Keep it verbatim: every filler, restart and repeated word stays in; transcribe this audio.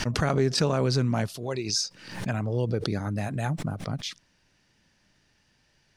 probably until I was in my forties, and I'm a little bit beyond that now, not much.